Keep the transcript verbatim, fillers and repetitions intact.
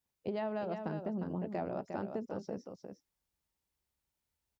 Ella habla bastante, es una mujer que habla bastante, entonces, entonces